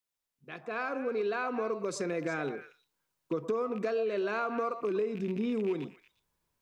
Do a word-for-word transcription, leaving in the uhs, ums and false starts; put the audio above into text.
Dakar woni laamorgo Senegal, ko toon galle laamorɗo leydi ndi woni.